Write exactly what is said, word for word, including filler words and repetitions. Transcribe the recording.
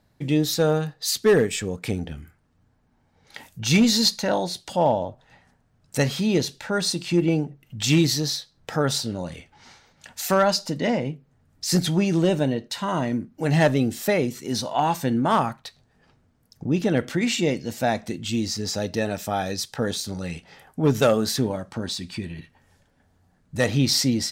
introduce a spiritual kingdom. Jesus tells Paul that he is persecuting Jesus personally. For us today, since we live in a time when having faith is often mocked, we can appreciate the fact that Jesus identifies personally with those who are persecuted, that he sees